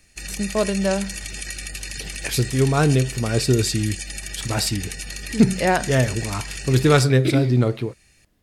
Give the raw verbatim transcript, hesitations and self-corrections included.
sådan får den der... Altså, det er jo meget nemt for mig at sidde og sige, du skal bare sige det. Ja. Ja, hurra. For hvis det var så nemt, så havde de nok gjort.